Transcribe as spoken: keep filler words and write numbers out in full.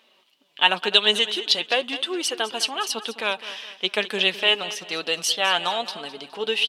Alors que dans mes études, j'avais pas du tout eu cette impression-là, surtout que l'école que j'ai faite, donc c'était Audencia à Nantes, on avait des cours de